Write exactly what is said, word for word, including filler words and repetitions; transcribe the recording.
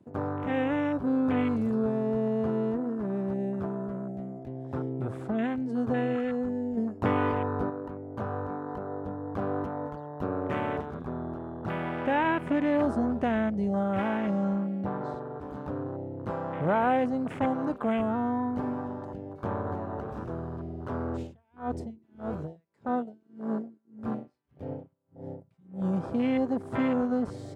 everywhere. Your friends are there. Daffodils and dandelions rising from the ground, shouting out their colors. Can you hear the fearless